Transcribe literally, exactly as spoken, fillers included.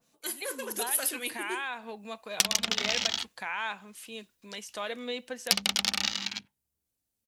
Ele bate o carro, alguma coisa, uma mulher bate o carro, enfim, uma história meio parecida.